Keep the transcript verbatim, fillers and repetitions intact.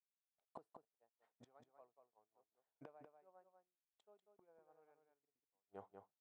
Costituente Giovanni Paolo secondo, dove i giovani ciò di cui avevano realmente bisogno.